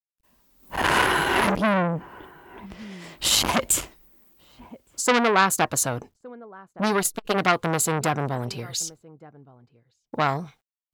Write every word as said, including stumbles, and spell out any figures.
I mean, shit. So in the last episode, we were speaking about the missing Devon volunteers. Well,